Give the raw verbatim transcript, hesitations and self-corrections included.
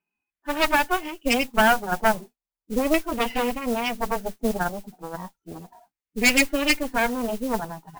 कहा जाता है कि एक बार बाबा देवी को दशहरे में जबरदस्ती लाने का प्रयास किया। देवी सूर्य के सामने नहीं माना था।